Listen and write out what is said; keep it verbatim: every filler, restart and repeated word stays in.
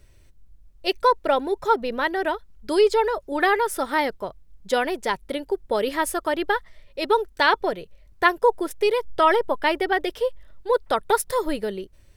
ଏକ ପ୍ରମୁଖ ବିମାନର ଦୁଇଜଣ ଉଡ଼ାଣ ସହାୟକ ଜଣେ ଯାତ୍ରୀଙ୍କୁ ପରିହାସ କରିବା ଏବଂ ତା'ପରେ ତାଙ୍କୁ କୁସ୍ତିରେ ତଳେ ପକାଇଦେବା ଦେଖି ମୁଁ ତଟସ୍ଥ ହୋଇଗଲି।